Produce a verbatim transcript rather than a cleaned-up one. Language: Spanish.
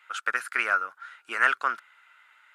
Pérez Criado, y en él conté